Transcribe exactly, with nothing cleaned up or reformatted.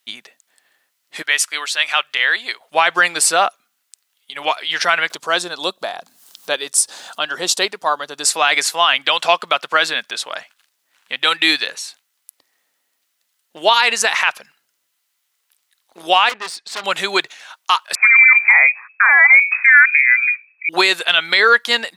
who basically were saying, how dare you? Why bring this up? You know, what, you're trying to make the president look bad. That it's under his State Department that this flag is flying. Don't talk about the president this way. You know, don't do this. Why does that happen? Why does someone who would... Uh, with an American